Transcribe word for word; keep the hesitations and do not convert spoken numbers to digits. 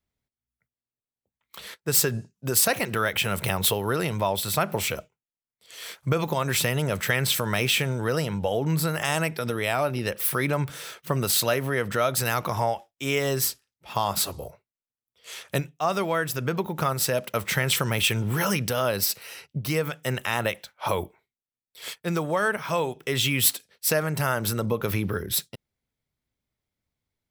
The, the second direction of counsel really involves discipleship. A biblical understanding of transformation really emboldens an addict of the reality that freedom from the slavery of drugs and alcohol is possible. In other words, the biblical concept of transformation really does give an addict hope. And the word hope is used seven times in the book of Hebrews.